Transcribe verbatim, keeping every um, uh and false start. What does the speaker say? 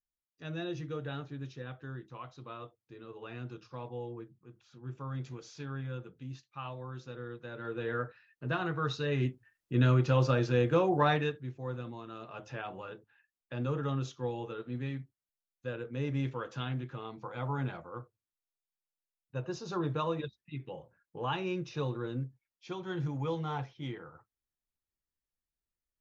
And then as you go down through the chapter, he talks about, you know, the land of trouble, it's referring to Assyria, the beast powers that are that are there. And down in verse eight, you know, he tells Isaiah, go write it before them on a, a tablet and note it on a scroll, that it may be, that it may be for a time to come, forever and ever, that this is a rebellious people, lying children, children who will not hear.